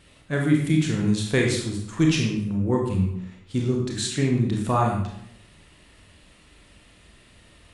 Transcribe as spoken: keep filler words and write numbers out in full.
Every feature in his face was twitching and working. He looked extremely defiant.